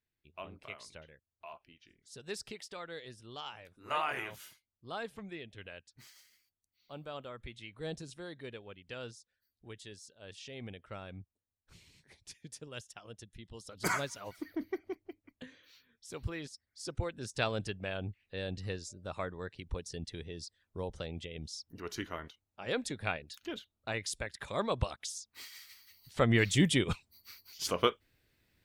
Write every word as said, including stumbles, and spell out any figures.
on Kickstarter R P G. So this Kickstarter is live. Live. Right live from the internet. Unbound R P G. Grant is very good at what he does, which is a shame and a crime to, to less talented people such as myself. So please support this talented man and his the hard work he puts into his role-playing games. You are too kind. I am too kind. Good. I expect karma bucks from your juju. Stop it.